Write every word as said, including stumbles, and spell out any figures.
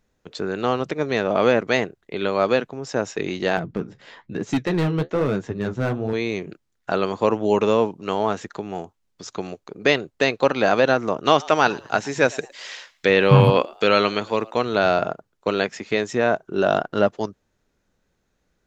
Muchos de, no, no tengas miedo, a ver, ven, y luego, a ver, ¿cómo se hace? Y ya, pues, de- sí tenía un método de enseñanza muy, a lo mejor burdo, ¿no? Así como, pues como, ven, ten, córrele, a ver, hazlo. No, está mal, así se hace. Pero, pero a lo mejor con la, con la exigencia, la, la